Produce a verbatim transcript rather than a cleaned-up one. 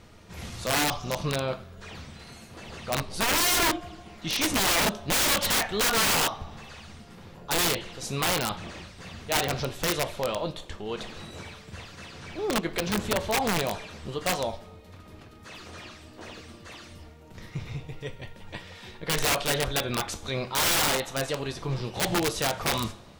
So, noch eine ganze... Die schießen alle. No-Tag Lava! Ah nee, das sind meiner. Ja, die haben schon Phaserfeuer und tot. Hm, gibt ganz schön viel Erfahrung hier. Umso besser. Da können sie auch gleich auf Level Max bringen. Ah, jetzt weiß ich auch, wo diese komischen Robos herkommen.